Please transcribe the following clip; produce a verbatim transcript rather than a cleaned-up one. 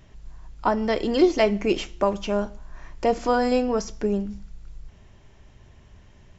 on the English language voucher the following was print